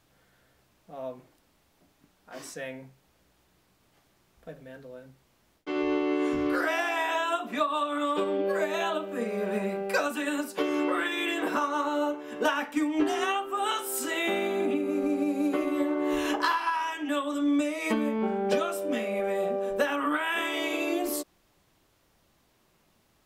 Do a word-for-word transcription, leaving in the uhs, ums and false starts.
Um, I sing, play the mandolin. Grab your umbrella, baby, cause it's raining hard like you've never seen. I know that maybe, just maybe, that rain's